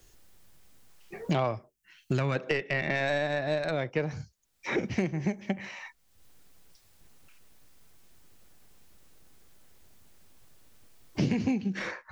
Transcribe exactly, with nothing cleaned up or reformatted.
اه اللي هو إيه- إيه- إيه- إيه- كده.